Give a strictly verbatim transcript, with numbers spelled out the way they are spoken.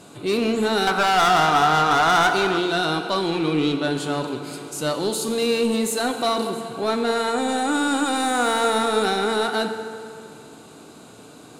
إن هذا إلا قول البشر سأصليه سقر وما